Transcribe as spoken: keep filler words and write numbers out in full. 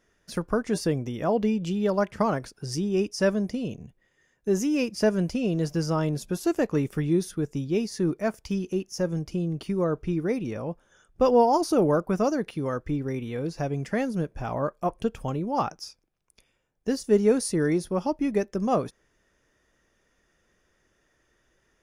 Thanks for purchasing the L D G Electronics Z eight seventeen. The Z eight seventeen is designed specifically for use with the Yaesu F T eight seventeen Q R P radio, but will also work with other Q R P radios having transmit power up to twenty watts. This video series will help you get the most